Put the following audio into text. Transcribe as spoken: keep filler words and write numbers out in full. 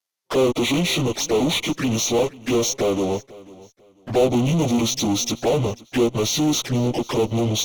Какая-то женщина к старушке принесла и оставила. Баба Нина вырастила Степана и относилась к нему как к родному